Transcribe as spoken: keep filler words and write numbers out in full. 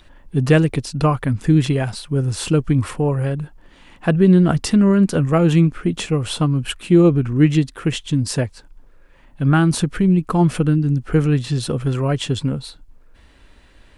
a delicate, dark enthusiast with a sloping forehead, had been an itinerant and rousing preacher of some obscure but rigid Christian sect, a man supremely confident in the privileges of his righteousness.